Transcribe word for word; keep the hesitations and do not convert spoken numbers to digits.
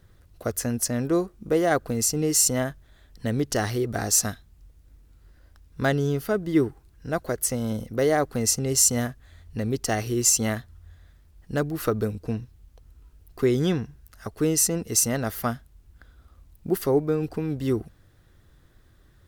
Kwatentendo bɛyɛ akwansin esia na meter ahaebaasa. Ma ne nyimfa bio na kwatsee bɛyɛ akwansin esia na meter ahaesia na bufa benkum. Kɔ enyim akwansin esia na fa. Bufa wo benkum bio.